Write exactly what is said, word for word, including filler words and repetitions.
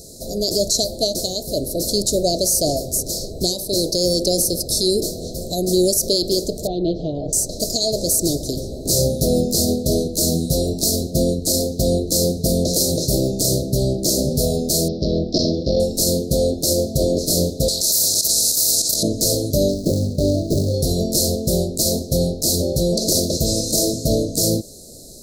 and that you'll check back often for future webisodes. Now for your daily dose of cute, our newest baby at the primate house, the colobus monkey.